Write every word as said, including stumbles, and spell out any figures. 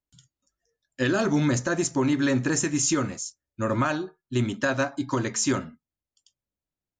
El álbum está disponible en tres ediciones: normal, limitada y colección.